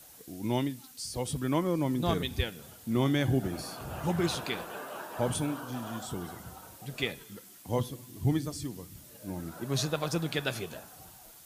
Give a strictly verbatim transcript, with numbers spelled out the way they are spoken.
O nome, só o sobrenome ou o nome inteiro? Nome inteiro. Nome é Rubens. Rubens o quê? Robson de, de Souza. Do quê? Robson, Rubens da Silva, nome. E você tá fazendo o que da vida?